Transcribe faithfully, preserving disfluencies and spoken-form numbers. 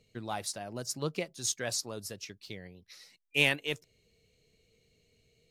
your lifestyle. Let's look at the stress loads that you're carrying. And if